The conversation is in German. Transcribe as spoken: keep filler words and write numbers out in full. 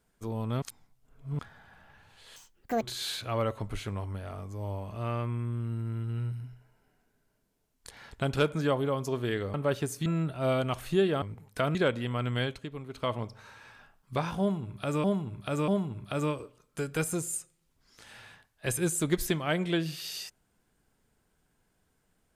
So, ne? Gut. Aber da kommt bestimmt noch mehr. So, ähm... Dann trennten sich auch wieder unsere Wege. Dann war ich jetzt Wien äh, nach vier Jahren, dann wieder die meine Mail trieb und wir trafen uns. Warum? Also, warum? Also, warum? Also, das ist, es ist, du gibst ihm eigentlich